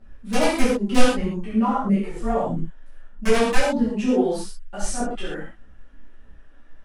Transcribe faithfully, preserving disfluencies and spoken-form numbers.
Velvet and gilding do not make a throne, nor gold and jewels a scepter.